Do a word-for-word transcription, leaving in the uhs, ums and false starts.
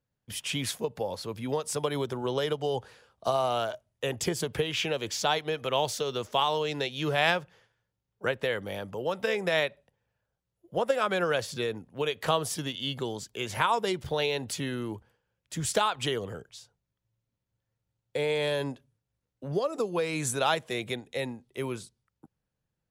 Chiefs football. So if you want somebody with a relatable uh, anticipation of excitement, but also the following that you have, right there, man. But one thing that one thing I'm interested in when it comes to the Eagles is how they plan to to stop Jalen Hurts. And one of the ways that I think, and and it was